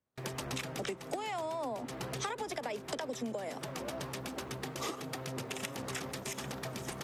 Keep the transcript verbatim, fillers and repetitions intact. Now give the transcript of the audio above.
아, 내 거예요. 할아버지가 나 이쁘다고 준 거예요.